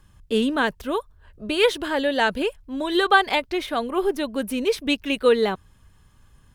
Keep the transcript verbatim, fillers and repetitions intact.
এইমাত্র বেশ ভালো লাভে মূল্যবান একটা সংগ্রহযোগ্য জিনিস বিক্রি করলাম।